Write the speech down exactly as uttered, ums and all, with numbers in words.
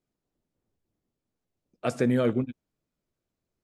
¿Has tenido alguna?